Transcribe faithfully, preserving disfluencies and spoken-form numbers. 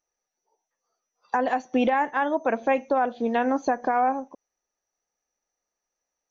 Al aspirar algo perfecto, al final no se acaba